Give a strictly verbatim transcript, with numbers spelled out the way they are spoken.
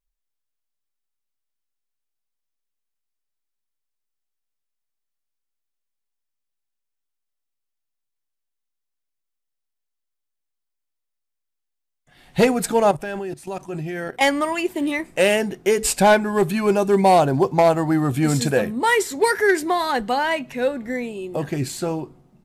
Hey, what's going on, family? It's Lucklin here. And Little Ethan here. And it's time to review another mod. And what mod are we reviewing this today? Is the Mice Workers mod by Code Green. Okay, so